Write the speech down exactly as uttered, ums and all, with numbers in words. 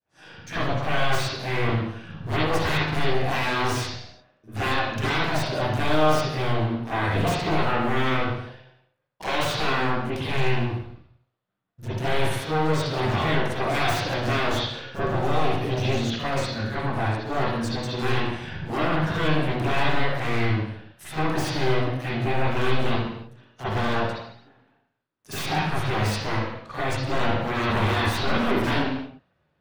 travel past, and what was happening as that darkest of days in our history of our world also became the day fullest of hope for us and those who believe in Jesus Christ and are covered by His blood. And so tonight, we're encouraged to gather and focus in and be reminded about the sacrifice that Christ did on our behalf. So